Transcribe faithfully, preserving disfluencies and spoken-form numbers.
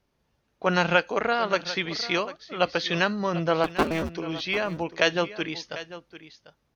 Quan es recorre a l'exhibició, l'apassionant món de la paleontologia embolcalla el turista.